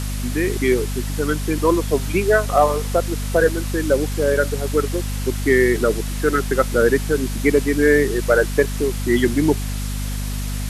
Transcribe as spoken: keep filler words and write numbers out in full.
de que precisamente no los obliga a avanzar necesariamente en la búsqueda de grandes acuerdos, porque la oposición, en este caso la derecha, ni siquiera tiene eh, para el tercio que ellos mismos